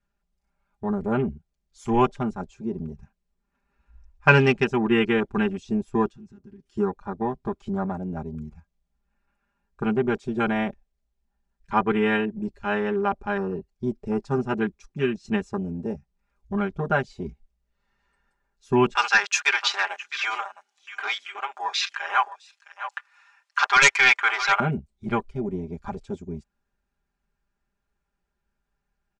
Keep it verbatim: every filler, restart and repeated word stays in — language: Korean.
오늘은 수호천사 축일입니다. 하느님께서 우리에게 보내주신 수호천사들을 기억하고 또 기념하는 날입니다. 그런데 며칠 전에 가브리엘, 미카엘, 라파엘 이 대천사들 축일을 지냈었는데 오늘 또다시 수호천사의 축일을 지내는 이유는 그 이유는 무엇일까요? 가톨릭 교회 교리서는 이렇게 우리에게 가르쳐주고 있습니다.